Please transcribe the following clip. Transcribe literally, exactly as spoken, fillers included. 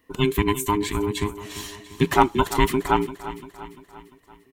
und wenn es dann nicht welche bekannt noch treffen kann.